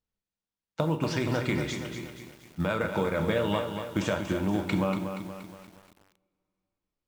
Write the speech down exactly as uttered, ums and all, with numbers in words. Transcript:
Talutushihna kiristyi. Mäyräkoira Bella pysähtyi nuuhkimaan